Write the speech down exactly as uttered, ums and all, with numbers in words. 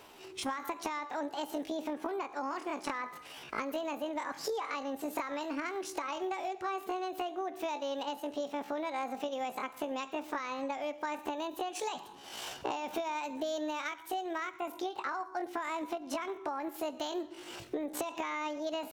Schwarzer Chart und S und P fünfhundert, orangener Chart ansehen, da sehen wir auch hier einen Zusammenhang. Steigender Ölpreis tendenziell gut für den S und P fünfhundert, also für die U S-Aktienmärkte, fallender Ölpreis tendenziell schlecht. Äh, für den Aktienmarkt, das gilt auch und vor allem für Junk Bonds, denn circa jedes